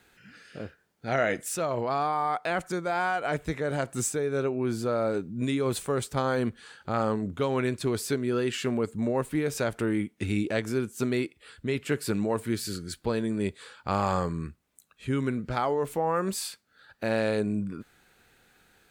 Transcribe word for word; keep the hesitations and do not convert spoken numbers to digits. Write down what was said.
All right, so uh, after that, I think I'd have to say that it was uh, Neo's first time um, going into a simulation with Morpheus after he, he exits the ma- Matrix, and Morpheus is explaining the um, human power farms, and